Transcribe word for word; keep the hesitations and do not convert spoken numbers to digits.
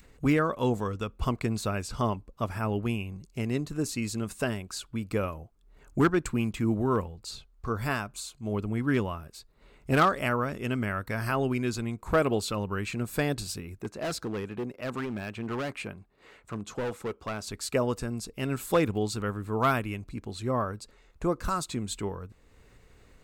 We are over the pumpkin-sized hump of Halloween, and into the season of thanks we go. We're between two worlds, perhaps more than we realize. In our era in America, Halloween is an incredible celebration of fantasy that's escalated in every imagined direction, from twelve-foot plastic skeletons and inflatables of every variety in people's yards to a costume store